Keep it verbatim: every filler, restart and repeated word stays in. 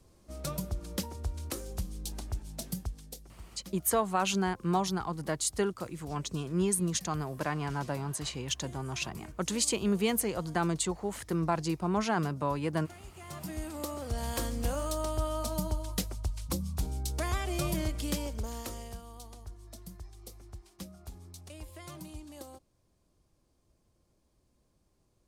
I co ważne, można oddać tylko i wyłącznie niezniszczone ubrania nadające się jeszcze do noszenia. Oczywiście im więcej oddamy ciuchów, tym bardziej pomożemy, bo jeden